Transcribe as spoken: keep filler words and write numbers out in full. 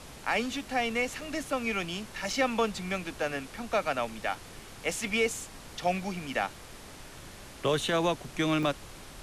아인슈타인의 상대성 이론이 다시 한번 증명됐다는 평가가 나옵니다. 에스비에스 정구희입니다. 러시아와 국경을 맞